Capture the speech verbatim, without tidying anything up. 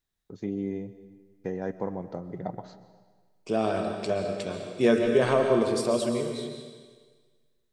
Sí, que hay por montón, digamos. Claro, claro, claro. ¿Y has viajado por los Estados Unidos?